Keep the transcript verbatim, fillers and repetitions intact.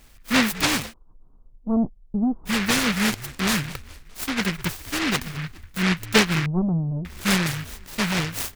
When this revealed his strength, she would have defended him and given womanly courage to her.